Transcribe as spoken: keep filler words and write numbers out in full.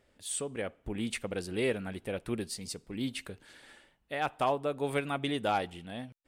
sobre a política brasileira, na literatura de ciência política, é a tal da governabilidade, né?